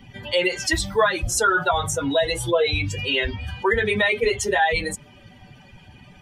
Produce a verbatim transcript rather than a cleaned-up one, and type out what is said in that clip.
and it's just great served on some lettuce leaves, and we're going to be making it today, and it's